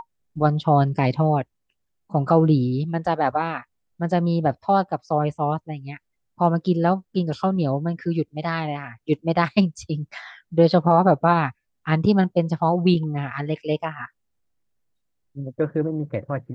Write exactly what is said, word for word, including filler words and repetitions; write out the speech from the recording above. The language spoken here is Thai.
บอนชอนไก่ทอดของเกาหลีมันจะแบบว่ามันจะมีแบบทอดกับซอยซอสอะไรเงี้ยพอมากินแล้วกินกับข้าวเหนียวมันคือหยุดไม่ได้เลยค่ะหยุดไม่ได้จริงๆโดยเฉพาะแบบว่าอันที่มันเป็นเฉพาะวิงอ่ะอันเล็กๆอะค่ะก็คือไม่มีไก่ทอด